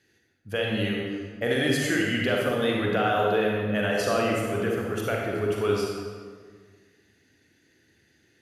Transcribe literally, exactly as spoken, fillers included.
venue. And it is true, you definitely were dialed in, and I saw you from a different perspective, which was